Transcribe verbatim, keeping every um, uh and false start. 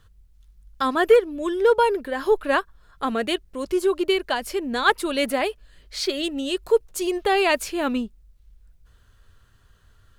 আমাদের মূল্যবান গ্রাহকরা আমাদের প্রতিযোগীদের কাছে না চলে যায় সেই নিয়ে খুব চিন্তায় আছি আমি।